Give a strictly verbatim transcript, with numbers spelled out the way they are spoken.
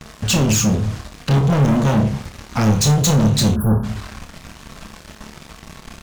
救赎都不能够啊真正的解脱。